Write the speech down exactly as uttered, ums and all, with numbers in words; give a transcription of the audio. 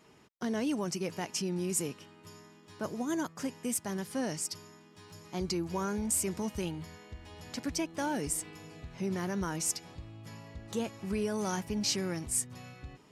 I know you want to get back to your music, but why not click this banner first and do one simple thing to protect those who matter most? Get real life insurance.